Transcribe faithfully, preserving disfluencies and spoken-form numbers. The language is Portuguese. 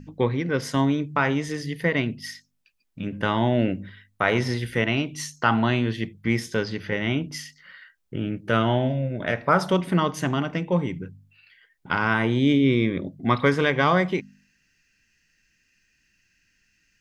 corridas são em países diferentes. Então, países diferentes, tamanhos de pistas diferentes. Então, é quase todo final de semana tem corrida. Aí, uma coisa legal é que